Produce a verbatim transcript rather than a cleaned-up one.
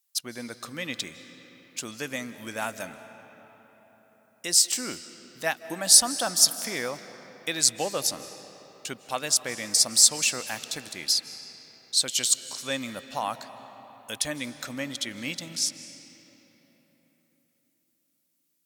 within the community through living without them. It's true that we may sometimes feel it is bothersome to participate in some social activities, such as cleaning the park, attending community meetings,